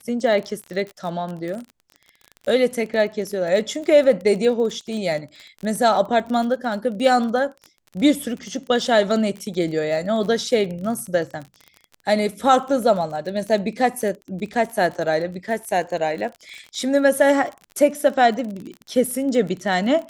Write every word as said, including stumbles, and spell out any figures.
deyince herkes direkt tamam diyor. Öyle tekrar kesiyorlar. Ya çünkü evet dediği hoş değil yani. Mesela apartmanda kanka bir anda bir sürü küçükbaş hayvan eti geliyor yani. O da şey nasıl desem. Hani farklı zamanlarda mesela birkaç saat, birkaç saat arayla birkaç saat arayla. Şimdi mesela tek seferde kesince bir tane